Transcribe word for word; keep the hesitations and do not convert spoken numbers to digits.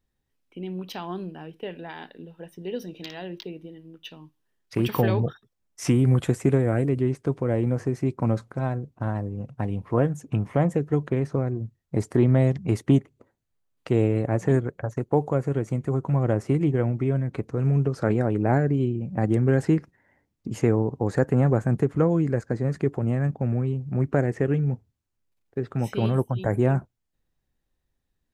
tiene mucha onda, ¿viste? La, los brasileros en general, ¿viste? Que tienen mucho, Sí, mucho como, flow. mu- sí, mucho estilo de baile. Yo he visto por ahí, no sé si conozca al, al, al influencer, influencer, creo que eso, al streamer Speed, que hace, re- hace poco, hace reciente fue como a Brasil y grabó un video en el que todo el mundo sabía bailar y allí en Brasil, y se, o, o sea, tenía bastante flow y las canciones que ponían eran como muy, muy para ese ritmo. Entonces como que uno Sí, lo sí. contagiaba.